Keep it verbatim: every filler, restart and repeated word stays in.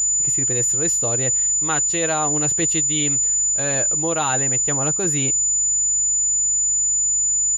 che si ripetessero le storie, ma c'era una specie di eh, morale, mettiamola così,